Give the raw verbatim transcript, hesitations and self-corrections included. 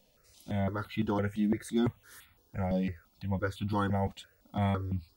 Um, actually died a few weeks ago, and I did my best to dry him out. Um,